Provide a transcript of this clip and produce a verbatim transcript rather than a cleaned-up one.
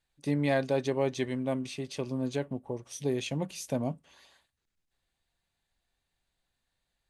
Gittiğim yerde acaba cebimden bir şey çalınacak mı korkusu da yaşamak istemem.